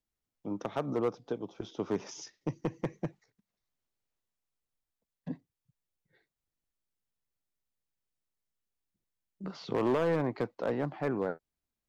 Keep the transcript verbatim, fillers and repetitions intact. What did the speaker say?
انت لحد دلوقتي بتقبض فيس تو فيس؟ بس والله يعني كانت ايام حلوه.